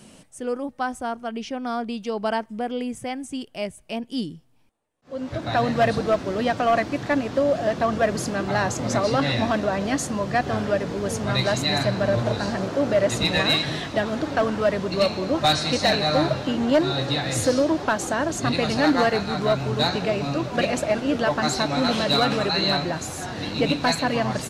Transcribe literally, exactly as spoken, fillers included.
Seluruh pasar tradisional di Jawa Barat berlisensi S N I. Untuk tahun dua ribu dua puluh, ya kalau rapid kan itu eh, tahun dua ribu sembilan belas. Insya Allah mohon doanya semoga tahun dua ribu sembilan belas Desember pertengahan itu beres semua. Dan untuk tahun dua ribu dua puluh kita itu ingin seluruh pasar sampai dengan dua ribu dua puluh tiga itu ber-S N I delapan satu lima dua dua ribu lima belas. Jadi pasar yang bersih.